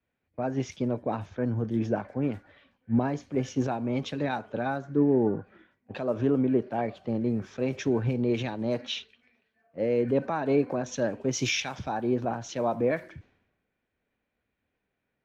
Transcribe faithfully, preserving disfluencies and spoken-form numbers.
faz esquina com a Frânio Rodrigues da Cunha, mais precisamente ali atrás do aquela vila militar que tem ali em frente o René Janete. É, deparei com, essa, com esse chafariz lá a céu aberto.